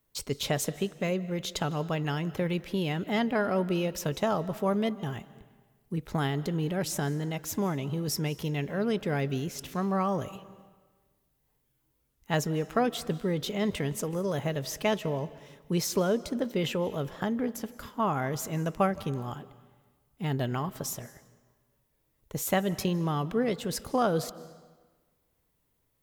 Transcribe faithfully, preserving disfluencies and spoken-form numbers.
to the Chesapeake Bay Bridge Tunnel by nine thirty p.m. and our O B X hotel before midnight. We planned to meet our son the next morning, who was making an early drive east from Raleigh. As we approached the bridge entrance a little ahead of schedule, we slowed to the visual of hundreds of cars in the parking lot and an officer. The seventeen mile bridge was closed